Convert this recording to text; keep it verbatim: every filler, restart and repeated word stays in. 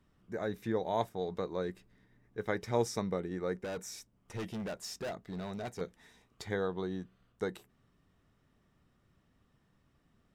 I feel awful, but like if I tell somebody, like that's taking that step, you know, and that's a terribly like